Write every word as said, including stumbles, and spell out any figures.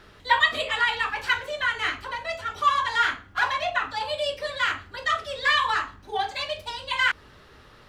แล้วมันผิดอะไรล่ะไปทำที่มันอ่ะทำไมไม่ทำพ่อมันล่ะทำไมไม่ปรับตัวให้ดีขึ้นล่ะไม่ต้องกินเหล้าอ่ะผัวจะได้ไม่ทิ้งไงล่ะ